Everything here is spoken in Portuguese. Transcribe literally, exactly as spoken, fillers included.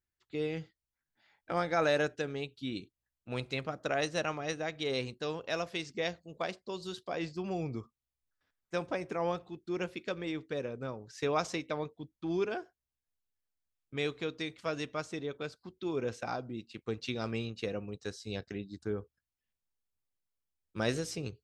Porque é uma galera também que, muito tempo atrás, era mais da guerra. Então, ela fez guerra com quase todos os países do mundo. Então, para entrar uma cultura, fica meio, pera, não. Se eu aceitar uma cultura, meio que eu tenho que fazer parceria com as culturas, sabe? Tipo, antigamente era muito assim, acredito eu. Mas assim.